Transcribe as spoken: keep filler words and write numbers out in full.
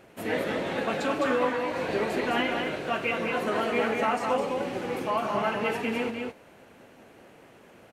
बच्चों को योग जरूर सिखाएं ताकि उनका समाज के एहसास हो और हमारे देश के लिए